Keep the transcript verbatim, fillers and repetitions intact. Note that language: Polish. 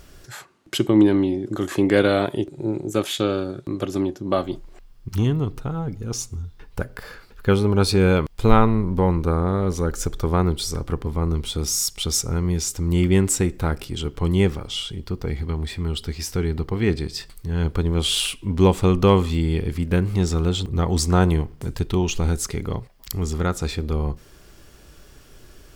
Przypomina mi Goldfingera i zawsze bardzo mnie to bawi. Nie no tak, jasne. Tak. W każdym razie plan Bonda zaakceptowany czy zaaprobowany przez, przez M jest mniej więcej taki, że ponieważ, i tutaj chyba musimy już tę historię dopowiedzieć, ponieważ Blofeldowi ewidentnie zależy na uznaniu tytułu szlacheckiego, zwraca się do